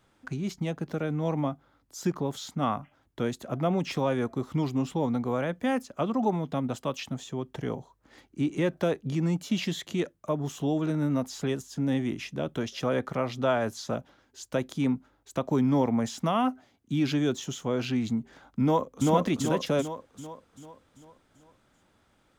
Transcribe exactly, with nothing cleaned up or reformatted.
Есть некоторая норма циклов сна. То есть одному человеку их нужно, условно говоря, пять, а другому там достаточно всего трех. И это генетически обусловленная наследственная вещь. Да? То есть человек рождается с, таким, с такой нормой сна и живет всю свою жизнь. Но, но смотрите, но, да, человек... Но, но, но, но...